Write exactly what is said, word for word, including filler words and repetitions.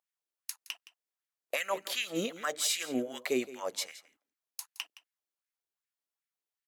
En okinyi ma chieng' wuok ei boche.